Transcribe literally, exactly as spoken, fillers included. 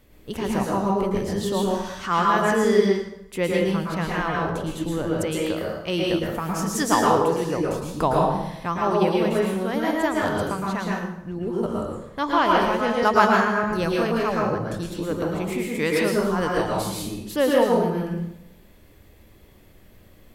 一开始的话会变成是说，好，那是决定方向，那我提出了这个 A 的方式，至少我就是有提供，然后也会说，哎，那这样的方向如何？那后来也发现，老板他也会看我们提出的东西去决策他的东西，所以说我们